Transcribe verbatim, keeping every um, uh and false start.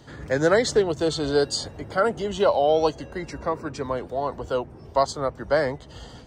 And the nice thing with this is it's, it kind of gives you all like the creature comforts you might want without busting up your bank.